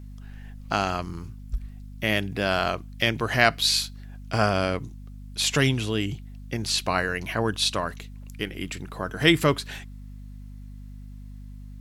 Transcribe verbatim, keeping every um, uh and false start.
um, and uh, and perhaps uh, strangely inspiring. Howard Stark and Agent Carter. Hey, folks.